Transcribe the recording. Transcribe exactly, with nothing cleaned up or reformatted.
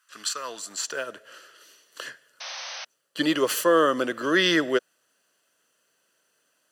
themselves instead. You need to affirm and agree with